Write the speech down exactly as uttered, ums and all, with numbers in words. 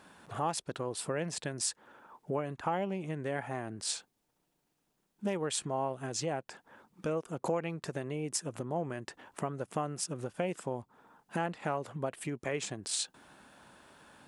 Hospitals, for instance, were entirely in their hands. They were small as yet, built according to the needs of the moment from the funds of the faithful, and held but few patients.